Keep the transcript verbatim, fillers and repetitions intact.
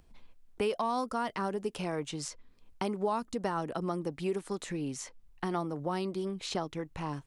They all got out of the carriages and walked about among the beautiful trees and on the winding, sheltered path.